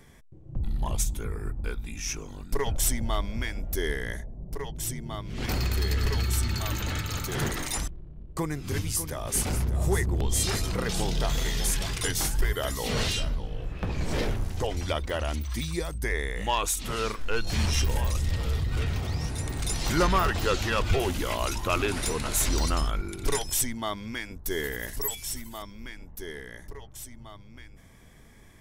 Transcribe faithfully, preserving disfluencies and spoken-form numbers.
Master Edition. Próximamente, próximamente, próximamente. Con entrevistas, juegos, reportajes. Espéralo. Con la garantía de Master Edition. La marca que apoya al talento nacional. Próximamente, próximamente, próximamente.